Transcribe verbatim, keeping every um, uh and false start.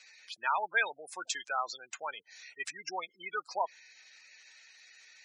Now available for two thousand twenty. If you join either club...